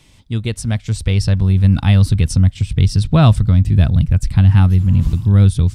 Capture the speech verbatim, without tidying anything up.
You'll get some extra space, I believe, and I also get some extra space as well for going through that link. That's kind of how they've been able to grow so